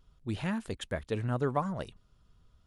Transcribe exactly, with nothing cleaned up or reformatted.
We half expected another volley.